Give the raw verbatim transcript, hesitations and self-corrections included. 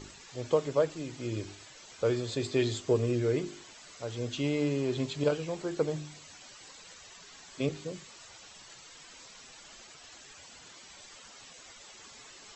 Um toque vai que, que talvez você esteja disponível aí. A gente, a gente viaja junto aí também. Sim, sim.